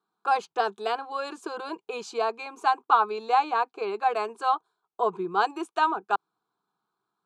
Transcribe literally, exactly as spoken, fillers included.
कश्टांतल्यान वयर सरून एशिया गेम्सांत पाविल्ल्या ह्या खेळगड्यांचो अभिमान दिसता म्हाका.